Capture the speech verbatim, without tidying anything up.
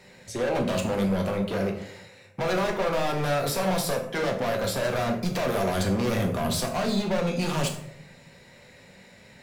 Siellä on taas monimuotoinen kieli. Mä olin aikoinaan samassa työpaikassa erään italialaisen miehen kanssa aivan ihas